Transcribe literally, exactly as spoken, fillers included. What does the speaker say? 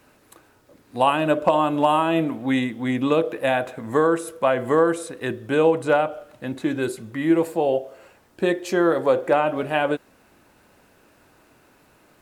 Line upon line, we, we looked at verse by verse. It builds up into this beautiful picture of what God would have